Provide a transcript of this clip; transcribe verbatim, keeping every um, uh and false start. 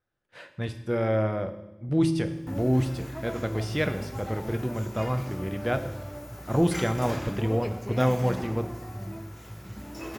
Значит, Boosty, Boosty — это такой сервис, который придумали талантливые ребята. Русский аналог Patreon, куда вы можете вот